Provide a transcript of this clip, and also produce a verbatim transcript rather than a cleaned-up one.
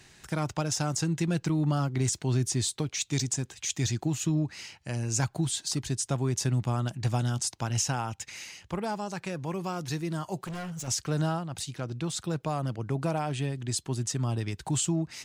krát padesát centimetrů, má k dispozici sto čtyřicet čtyři kusů. Za kus si představuje cenu pán dvanáct padesát. Prodává také borová dřevěná okna zasklená, například do sklepa nebo do garáže, k dispozici má devět kusů.